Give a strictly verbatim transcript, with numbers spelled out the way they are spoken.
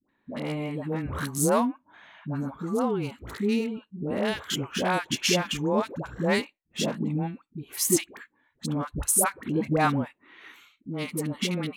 והמחזור, והמחזור יתחיל בערך שלושה עד שישה שבועות אחרי שהדימום יפסיק, זאת אומרת פסק לגמרי. אצל נשים אני